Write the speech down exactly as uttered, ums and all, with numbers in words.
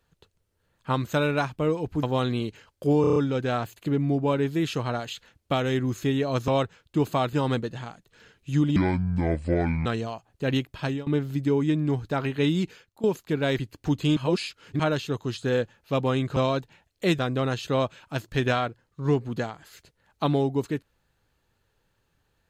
همسر رهبر اپوزیسیون ناوالنی قول داده است که به مبارزه شوهرش برای روسیه آزار دو فرضی ادامه بدهد. یولیا ناوالنایا در یک پیام ویدئویی نه دقیقه‌ای گفت که رئیس پوتین هوش پدرش را کشته و با این کار دندانش را از پدر رو بوده است. اما او گفت که